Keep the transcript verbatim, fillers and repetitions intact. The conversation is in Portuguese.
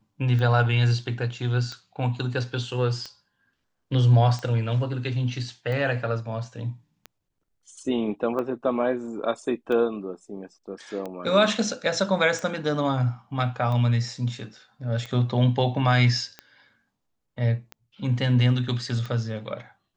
nivelar bem as expectativas com aquilo que as pessoas nos mostram e não com aquilo que a gente espera que elas mostrem. Sim, então você tá mais aceitando, assim, a situação. Mas... Eu acho que essa, essa conversa tá me dando uma, uma calma nesse sentido. Eu acho que eu tô um pouco mais é, entendendo o que eu preciso fazer agora.